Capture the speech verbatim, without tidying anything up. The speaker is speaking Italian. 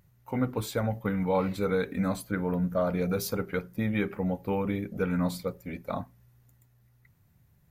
Come possiamo coinvolgere i nostri volontari ad essere più attivi e promotori delle nostre attività?